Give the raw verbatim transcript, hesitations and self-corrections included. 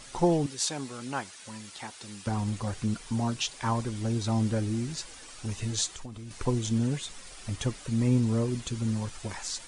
cold December night when Captain Baumgarten marched out of Les Andelys with his twenty prisoners and took the main road to the northwest.